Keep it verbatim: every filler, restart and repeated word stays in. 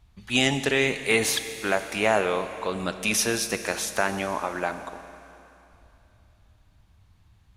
Vientre es plateado con matices de castaño a blanco.